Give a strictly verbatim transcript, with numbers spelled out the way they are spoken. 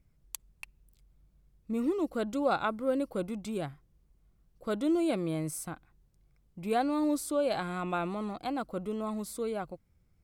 Mihunu kwadu a abere ne kwadu dua. Kwadu no yɛ mmiɛnsa. Dua no ahosuo yɛ ahabanmono ɛna kwadu no ahosuo yɛ akɔkɔɔ.